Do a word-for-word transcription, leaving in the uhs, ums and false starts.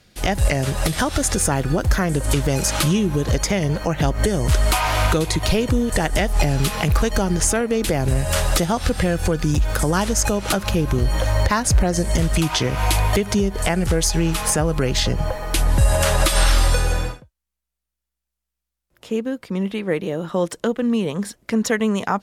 F M and help us decide what kind of events you would attend or help build. Go to k b o dot f m and click on the survey banner to help prepare for the Kaleidoscope of K B O, Past, Present, and Future fiftieth Anniversary Celebration. K B O Community Radio holds open meetings concerning the